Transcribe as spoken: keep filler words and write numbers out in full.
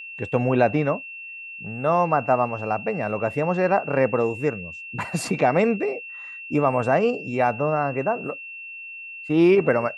que esto es muy latino, no matábamos a la peña, lo que hacíamos era reproducirnos. Básicamente íbamos ahí y a toda, ¿qué tal? Sí, pero